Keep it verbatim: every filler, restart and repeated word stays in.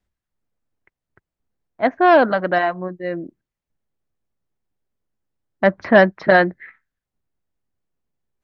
ऐसा लग रहा है मुझे। अच्छा अच्छा।